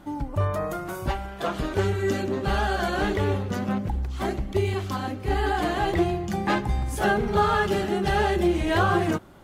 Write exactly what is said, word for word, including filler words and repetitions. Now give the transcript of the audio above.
تحت الرمانة حبي حكاني سمعني غناني يا عيون